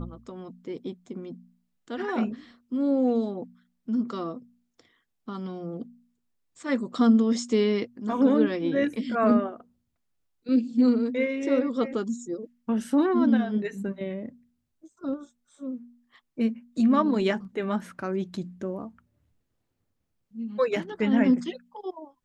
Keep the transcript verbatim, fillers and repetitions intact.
かなと思って行ってみたら、はい。もう、なんか、あの、最後感動してあ、泣くぐらい、本当ですか。うんうん、超良かっええ、たですよ。あ、そうんうなんですうんうん。ね。そうそう。え、今もやっうん。てますか、ウィキッドは。もうやっやってなんか、でも結ないです。構、